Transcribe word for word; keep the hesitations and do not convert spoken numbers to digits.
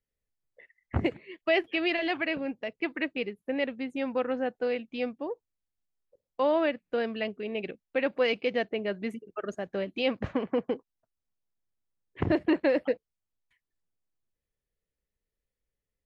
Pues que mira la pregunta, ¿qué prefieres? ¿Tener visión borrosa todo el tiempo o ver todo en blanco y negro? Pero puede que ya tengas visión borrosa todo el tiempo.